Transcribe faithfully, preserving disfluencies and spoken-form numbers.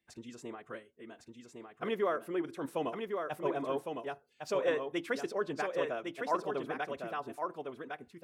In Jesus' name I pray. Amen. In Jesus' name I pray. How many of you are Amen. familiar with the term FOMO? How many of you are F O M O? FOMO. Yeah. So uh, they traced its origin back to like a, they traced its origin back to like two thousand. An article that was written back in two thousand.